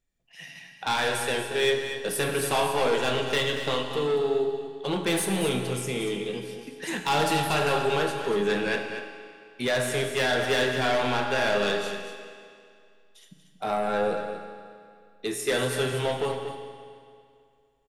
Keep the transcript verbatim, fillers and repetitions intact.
Ah, eu sempre, eu sempre só vou, eu já não tenho tanto. Eu não penso muito, assim, antes de fazer algumas coisas, né? E assim, via- viajar é uma delas. Ah, esse ano surgiu uma oportunidade.